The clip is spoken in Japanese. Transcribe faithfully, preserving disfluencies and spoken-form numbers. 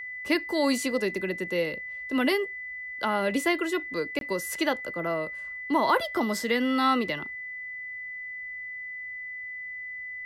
結構美味しいこと言ってくれてて、でもレン、あ、リサイクルショップ結構好きだったから、まあありかもしれんな、みたいな。